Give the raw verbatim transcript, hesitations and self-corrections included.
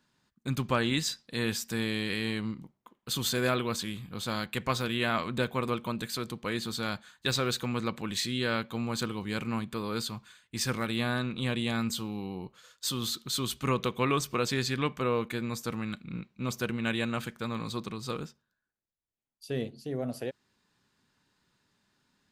En tu país, este, em, sucede algo así. O sea, ¿qué pasaría de acuerdo al contexto de tu país? O sea, ya sabes cómo es la policía, cómo es el gobierno y todo eso. Y cerrarían y harían su, sus, sus protocolos, por así decirlo, pero que nos termina- nos terminarían afectando a nosotros, ¿sabes? Sí, sí, bueno, sería